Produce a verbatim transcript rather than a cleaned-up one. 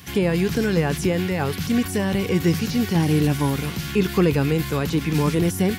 che aiutano le aziende a ottimizzare ed efficientare il lavoro. Il collegamento a J P Morgan è semplice